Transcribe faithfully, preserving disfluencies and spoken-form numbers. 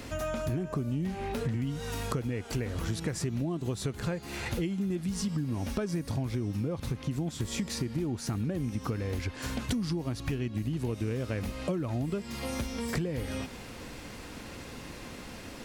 L'inconnu, lui, connaît Claire jusqu'à ses moindres secrets et il n'est visiblement pas étranger aux meurtres qui vont se succéder au sein même du collège. Toujours inspiré du livre de R M Holland, Claire.